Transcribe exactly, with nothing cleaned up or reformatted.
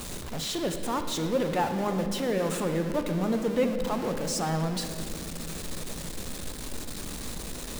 I should have thought you would have got more material for your book in one of the big public asylums.